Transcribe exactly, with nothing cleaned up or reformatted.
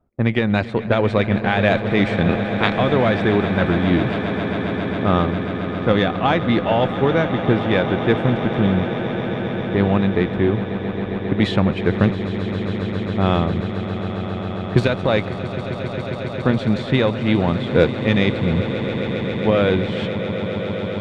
And again, that's what, that was like an adaptation. Otherwise, they would have never used. Um, so yeah, I'd be all for that because yeah, the difference between day one and day two could be so much different. Um, because that's like, for instance, C L G once, uh, N A team was